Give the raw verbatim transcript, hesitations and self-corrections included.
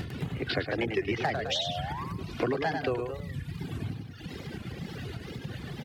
exactamente diez años. Por lo tanto,